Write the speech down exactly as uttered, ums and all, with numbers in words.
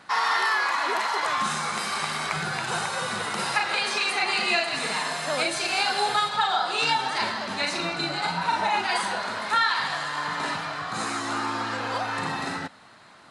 카페 시상에 이어집니다. 엠씨의 우먼 파워 이영자, 여심을 띄우는 카페 가수